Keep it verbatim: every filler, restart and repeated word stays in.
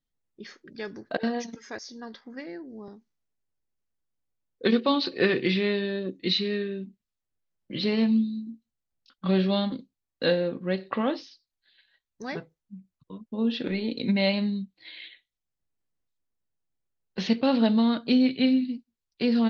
Il faut, il y a beaucoup, Euh, tu peux facilement trouver ou euh, je pense que je, je, j'ai rejoint euh, Red Cross, Ouais, la Croix-Rouge, oui, mais c'est pas vraiment, ils, ils, ils ont